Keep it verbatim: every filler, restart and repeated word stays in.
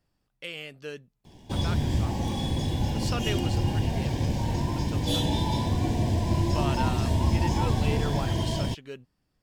And the not the Sunday was a pretty damn good until Sunday. But uh, we'll get into it later why it was such a good